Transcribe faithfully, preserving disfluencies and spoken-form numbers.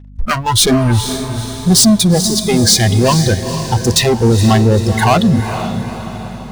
And Monseigneur, listen to what is being said yonder, at the table of my lord the Cardinal.